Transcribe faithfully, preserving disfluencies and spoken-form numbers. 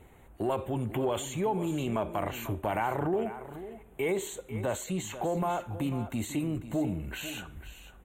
La puntuació mínima per superar-lo és de sis coma vint-i-cinc punts.